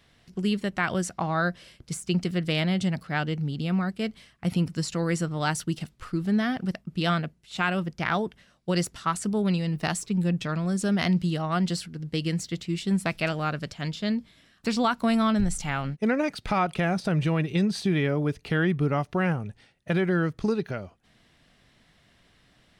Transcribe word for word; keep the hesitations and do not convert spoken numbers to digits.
I believe that that was our distinctive advantage in a crowded media market. I think the stories of the last week have proven that with beyond a shadow of a doubt what is possible when you invest in good journalism and beyond just sort of the big institutions that get a lot of attention. There's a lot going on in this town. In our next podcast, I'm joined in studio with Carrie Budoff Brown, editor of Politico.